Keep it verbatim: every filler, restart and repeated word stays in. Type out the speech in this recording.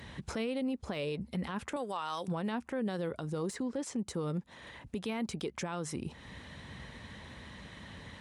He played and he played, and after a while, one after another of those who listened to him began to get drowsy.